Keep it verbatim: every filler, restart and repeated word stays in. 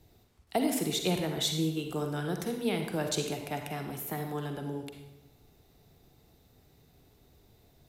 Először is érdemes végig gondolnod, hogy milyen költségekkel kell majd számolnod a munkát.